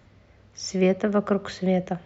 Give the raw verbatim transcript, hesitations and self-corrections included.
света вокруг света